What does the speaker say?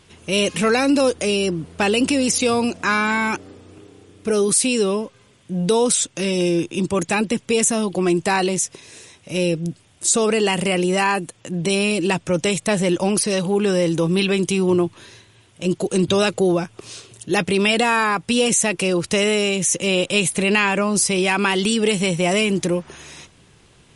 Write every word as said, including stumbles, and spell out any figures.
Eh, Rolando, eh, Palenque Visión ha producido dos eh, importantes piezas documentales eh, sobre la realidad de las protestas del once de julio del dos mil veintiuno en, en toda Cuba. La primera pieza que ustedes eh, estrenaron se llama Libres desde adentro.